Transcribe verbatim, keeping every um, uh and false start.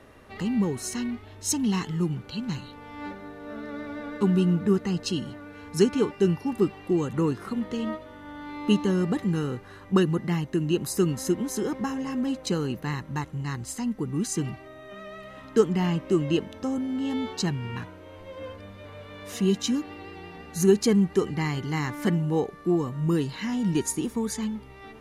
cái màu xanh, xanh lạ lùng thế này. Ông Minh đua tay chỉ, giới thiệu từng khu vực của đồi không tên. Peter bất ngờ bởi một đài tưởng niệm sừng sững giữa bao la mây trời và bạt ngàn xanh của núi rừng. Tượng đài tưởng niệm tôn nghiêm trầm mặc. Phía trước, dưới chân tượng đài là phần mộ của mười hai liệt sĩ vô danh.